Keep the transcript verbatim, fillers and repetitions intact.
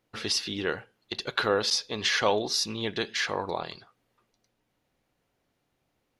surface feeder. It occurs in shoals near the shoreline.